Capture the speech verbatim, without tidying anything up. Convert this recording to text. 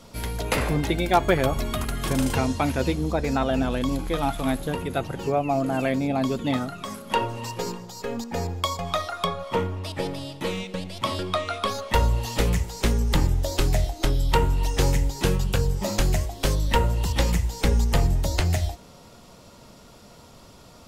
guntingi kabeh ya, dan gampang jadi nggak dinalen-naleni. Oke, langsung aja kita berdua mau naleni lanjutnya ya.